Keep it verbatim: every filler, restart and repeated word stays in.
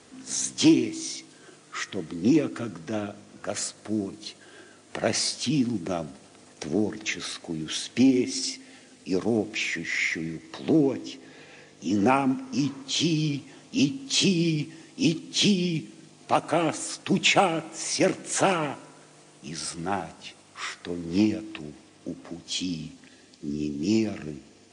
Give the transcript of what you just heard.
здесь, чтоб некогда Господь простил нам творческую спесь и ропщущую плоть, и нам идти, идти, идти, пока стучат сердца, и знать, что нету у пути ни меры,